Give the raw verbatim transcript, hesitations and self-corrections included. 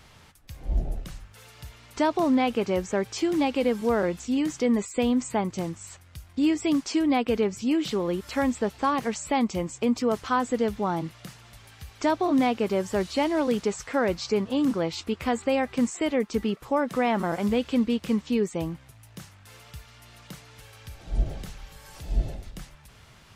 Double negatives are two negative words used in the same sentence. Using two negatives usually turns the thought or sentence into a positive one. Double negatives are generally discouraged in English because they are considered to be poor grammar and they can be confusing.